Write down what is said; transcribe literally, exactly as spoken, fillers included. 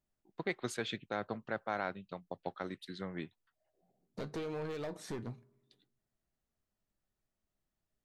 Por que que você acha que tá tão preparado, então, pro apocalipse zumbi? Eu tenho que morrer logo cedo.